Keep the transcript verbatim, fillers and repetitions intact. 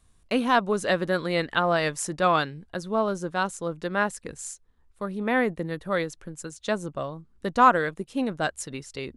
Ahab was evidently an ally of Sidon, as well as a vassal of Damascus, for he married the notorious princess Jezebel, the daughter of the king of that city-state.